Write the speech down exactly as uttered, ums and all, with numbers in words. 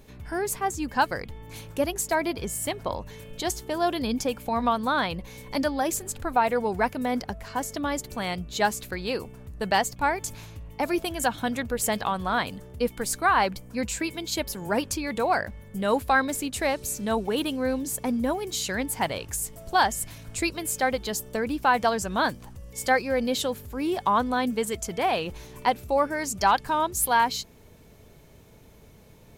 Hers has you covered. Getting started is simple. Just fill out an intake form online, and a licensed provider will recommend a customized plan just for you. The best part? Everything is one hundred percent online. If prescribed, your treatment ships right to your door. No pharmacy trips, no waiting rooms, and no insurance headaches. Plus, treatments start at just thirty-five dollars a month. Start your initial free online visit today at forhers dot com slash